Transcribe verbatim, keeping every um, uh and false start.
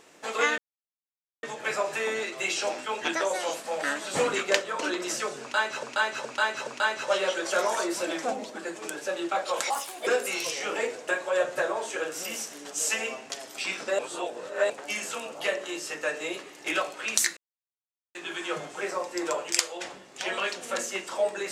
Je voudrais vous présenter des champions de danse en France. Ce sont les gagnants de l'émission Incroyable Talent. Et savez-vous, peut-être vous ne le saviez pas, quand l'un des jurés d'Incroyable Talent sur M six, c'est Gilbert Rozon. Ils ont gagné cette année et leur prix, c'est de venir vous présenter leur numéro. J'aimerais que vous fassiez trembler